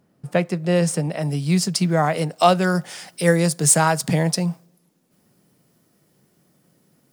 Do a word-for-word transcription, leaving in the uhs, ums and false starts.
effectiveness and, and the use of T B R I in other areas besides parenting?